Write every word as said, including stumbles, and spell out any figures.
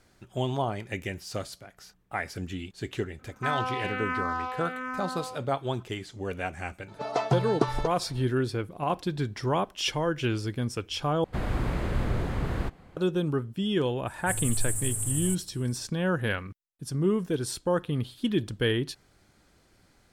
online against suspects. I S M G Security and Technology Editor Jeremy Kirk tells us about one case where that happened. Federal prosecutors have opted to drop charges against a child rather than reveal a hacking technique used to ensnare him. It's a move that is sparking heated debate